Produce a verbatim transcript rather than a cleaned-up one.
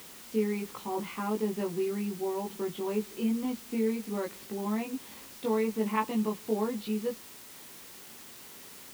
series called How Does a Weary World Rejoice? In this series, we're exploring stories that happened before Jesus